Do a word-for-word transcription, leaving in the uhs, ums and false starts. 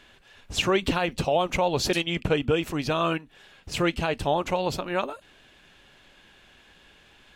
three K time trial or set a new P B for his own three K time trial or something or other?